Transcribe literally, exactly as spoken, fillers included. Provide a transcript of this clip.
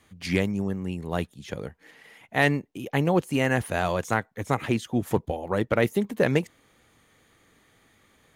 genuinely like each other. And I know it's the N F L. It's not it's not high school football, right? But I think that that makes